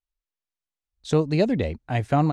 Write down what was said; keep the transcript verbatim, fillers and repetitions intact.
So the other day, I found